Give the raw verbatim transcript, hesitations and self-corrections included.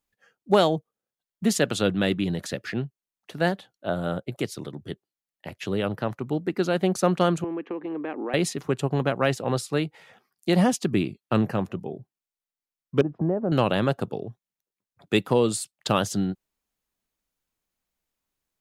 Well, this episode may be an exception to that. Uh, it gets a little bit actually uncomfortable because I think sometimes when we're talking about race, if we're talking about race honestly, it has to be uncomfortable. But it's never not amicable because Tyson